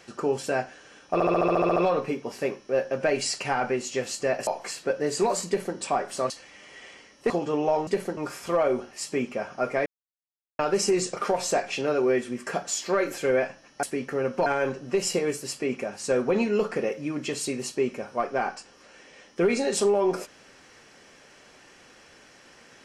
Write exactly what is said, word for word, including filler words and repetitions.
Of course, uh, a lot of people think that a base cab is just uh, a box, but there's lots of different types. This is called a long, different throw speaker. Okay. Now this is a cross section. In other words, we've cut straight through it a speaker in a box, and this here is the speaker. So when you look at it, you would just see the speaker like that. The reason it's a long